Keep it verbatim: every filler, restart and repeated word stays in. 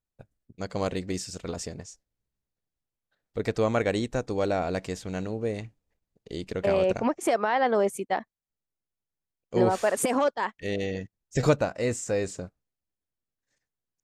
No como Rigby y sus relaciones. Porque tuvo a Margarita, tuvo a la, a la que es una nube y creo que a Eh, otra. ¿cómo es que se llamaba la nubecita? No me acuerdo. Uf. C J. Eh, C J, eso, eso.